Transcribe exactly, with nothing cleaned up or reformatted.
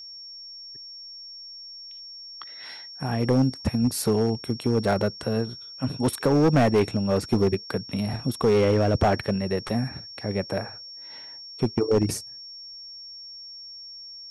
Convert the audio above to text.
I don't think so, क्योंकि वो ज़्यादातर, उसका वो मैं देख लूँगा, उसकी कोई दिक्कत नहीं है, उसको एआई वाला पार्ट करने देते हैं, क्या कहता है? क्योंकि वो रिस